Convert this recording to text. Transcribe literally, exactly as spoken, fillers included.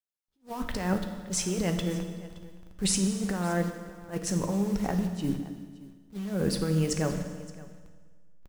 He walked out as he had entered, preceding the guard like some old habitué who knows where he is going.